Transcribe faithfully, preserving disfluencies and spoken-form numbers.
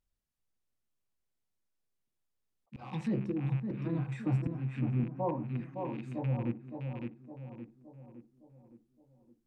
Bah, en fait, de toute manière que tu fasses tes études ou pas, il faut, il faut avoir le temps.